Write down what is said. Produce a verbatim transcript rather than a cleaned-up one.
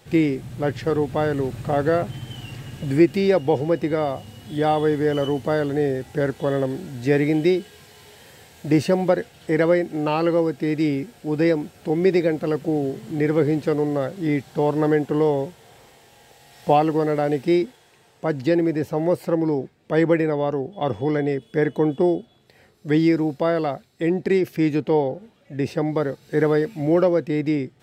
లక్ష రూపాయలు కాగా ద్వితీయ బహుమతిగా యాభై వేల రూపాయలని పేర్కొనడం జరిగింది. డిసెంబర్ ఇరవై నాలుగవ తేదీ ఉదయం తొమ్మిది గంటలకు నిర్వహించనున్న ఈ టోర్నమెంటులో పాల్గొనడానికి పద్దెనిమిది సంవత్సరములు పైబడిన వారు అర్హులని పేర్కొంటూ వెయ్యి రూపాయల ఎంట్రీ ఫీజుతో డిసెంబర్ ఇరవై మూడవ తేదీ